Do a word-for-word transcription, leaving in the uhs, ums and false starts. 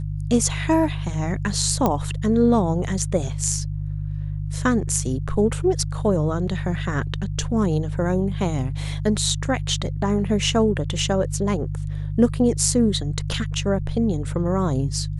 Is her hair as soft and long as this? Fancy pulled from its coil under her hat a twine of her own hair and stretched it down her shoulder to show its length, looking at Susan to catch her opinion from her eyes.